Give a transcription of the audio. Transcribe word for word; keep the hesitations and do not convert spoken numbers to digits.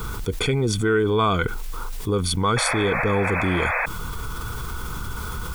The king is very low, lives mostly at Belvedere.